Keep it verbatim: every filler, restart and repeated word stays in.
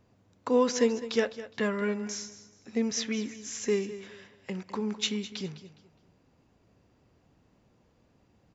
Koh Seng Kiat Terence, Lim Swee Say, and Kum Chee Kin.